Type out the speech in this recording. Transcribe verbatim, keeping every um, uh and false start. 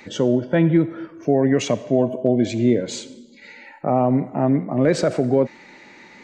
So thank you for your support all these years. Um, and unless I forgot,